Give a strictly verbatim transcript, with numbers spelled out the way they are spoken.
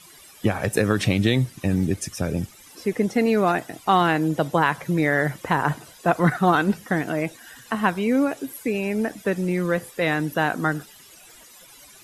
yeah, it's ever changing and it's exciting. To continue on, on the Black Mirror path that we're on currently, have you seen the new wristbands that Mark